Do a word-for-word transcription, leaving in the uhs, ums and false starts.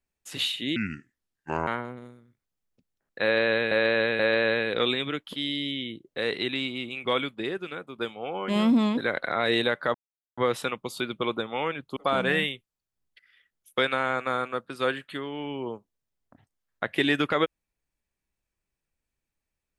Assisti. Hum. Ah, Ah, é, eu lembro que é, ele engole o dedo, né, do demônio. Uhum. Ele, aí ele acaba sendo possuído pelo demônio. Tu Uhum. parei. Foi na, na- no episódio que o aquele do cabelo